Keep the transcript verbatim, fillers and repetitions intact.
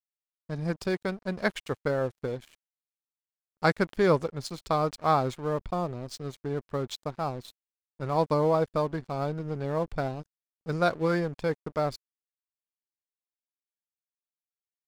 and had taken an extra fare of fish. I could feel that Missus Todd's eyes were upon us as we approached the house, and although I fell behind in the narrow path and let William take the best